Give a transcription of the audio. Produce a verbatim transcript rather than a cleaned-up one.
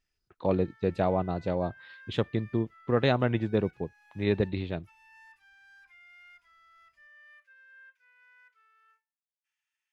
কলেজে যাওয়া না যাওয়া এসব কিন্তু পুরোটাই আমরা নিজেদের উপর, নিজেদের ডিসিশন।